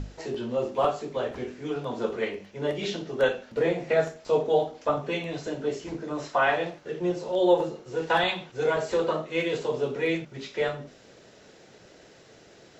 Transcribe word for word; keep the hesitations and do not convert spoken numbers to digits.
Oxygenous blood supply perfusion of the brain. In addition to that, brain has so-called spontaneous and asynchronous firing. That means all of the time there are certain areas of the brain which can